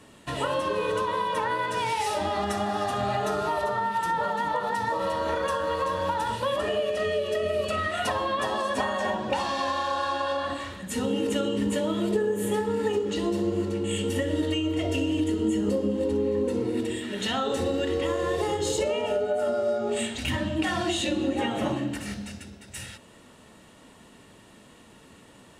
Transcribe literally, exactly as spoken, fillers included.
树摇。